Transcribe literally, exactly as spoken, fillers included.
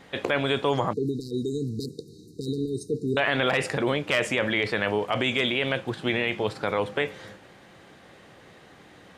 लगता है मुझे तो वहाँ पे भी डाल देंगे, बट पहले मैं इसको पूरा एनालाइज करूँगी कैसी एप्लीकेशन है वो। अभी के लिए मैं कुछ भी नहीं पोस्ट कर रहा उस पर।